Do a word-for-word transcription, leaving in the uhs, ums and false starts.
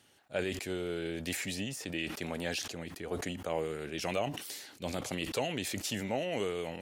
avec euh, des fusils. C'est des témoignages qui ont été recueillis par euh, les gendarmes dans un premier temps, mais effectivement, euh,